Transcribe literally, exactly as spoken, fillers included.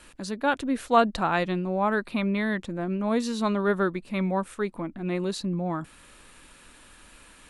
As it got to be flood tide and the water came nearer to them, noises on the river became more frequent, and they listened more.